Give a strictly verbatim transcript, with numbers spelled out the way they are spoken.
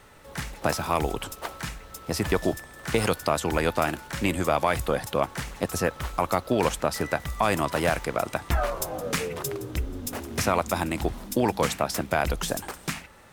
tai sä haluut. Ja sitten joku ehdottaa sulle jotain niin hyvää vaihtoehtoa, että se alkaa kuulostaa siltä ainoalta järkevältä. Ja sä alat vähän niin kuin ulkoistaa sen päätöksen.